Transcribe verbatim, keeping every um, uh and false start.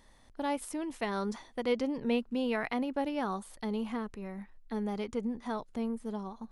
But I soon found that it didn't make me or anybody else any happier, and that it didn't help things at all.